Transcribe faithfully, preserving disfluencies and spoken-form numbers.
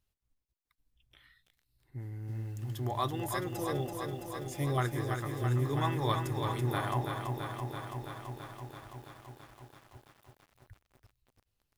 음, 혹시 뭐 아동센터 생활에 대해서 약간 궁금한 거 같은 거 있나요?